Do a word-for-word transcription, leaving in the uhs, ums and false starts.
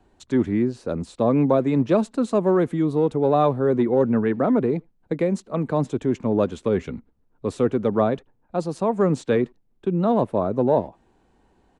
duties and stung by the injustice of a refusal to allow her the ordinary remedy against unconstitutional legislation, asserted the right, as a sovereign state, to nullify the law.